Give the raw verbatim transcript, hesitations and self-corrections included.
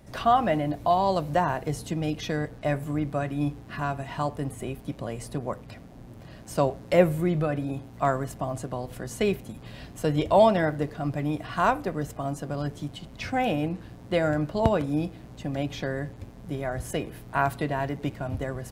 Common in all of that is to make sure everybody have a health and safety place to work. So everybody are responsible for safety. So the owner of the company have the responsibility to train their employee to make sure they are safe. After that, it becomes their responsibility.